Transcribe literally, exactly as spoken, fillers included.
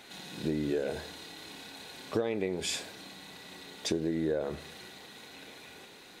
the uh, grindings to the uh,